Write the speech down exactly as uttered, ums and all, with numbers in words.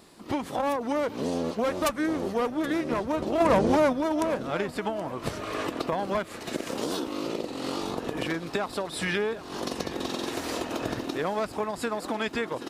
Peu franc, ouais, ouais, t'as vu, ouais, ouais, ligne, ouais, gros là, ouais, ouais, ouais. Allez, c'est bon. Enfin, bref. Je vais me taire sur le sujet. Et on va se relancer dans ce qu'on était, quoi.